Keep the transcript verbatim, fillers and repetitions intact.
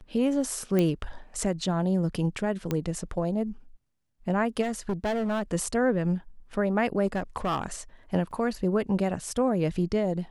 "He's asleep," said Johnny, looking dreadfully disappointed. "And I guess we'd better not disturb him, for he might wake up cross, and of course we wouldn't get a story if he did."